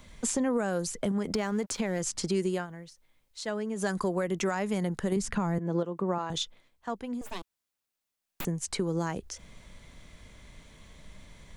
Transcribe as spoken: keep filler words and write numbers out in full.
Wilson arose and went down the terrace to do the honors, showing his uncle where to drive in and put his car in the little garage, helping his license to alight.